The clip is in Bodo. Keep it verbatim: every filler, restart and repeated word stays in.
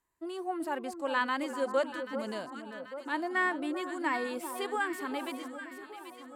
नोंनि ह'म सार्भिसखौ लानानै जोबोद दुखु मोनो, मानोना बेनि गुनआ एसेबो आं सान्नाय बायदि नङा।